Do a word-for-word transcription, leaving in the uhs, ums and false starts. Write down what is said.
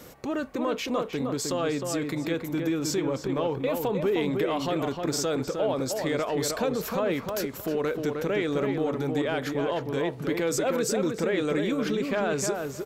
Pretty much nothing besides you can get the D L C weapon now. If I'm being one hundred percent honest here, I was kind of hyped for the trailer more than the actual update, because every single trailer usually has